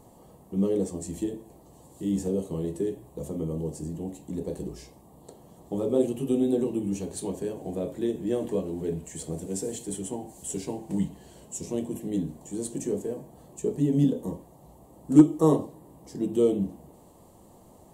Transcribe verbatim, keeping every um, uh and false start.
Le mari l'a sanctifié, et il s'avère qu'en réalité, la femme avait un droit de saisie, donc il n'est pas kadosh. On va malgré tout donner une allure de Gdusha. Qu'est-ce qu'on va faire? On va appeler, viens toi Réhouven, tu seras intéressé à acheter ce champ? Ce champ? Oui. Ce champ il coûte mille. Tu sais ce que tu vas faire? Tu vas payer mille un. Le un, tu le donnes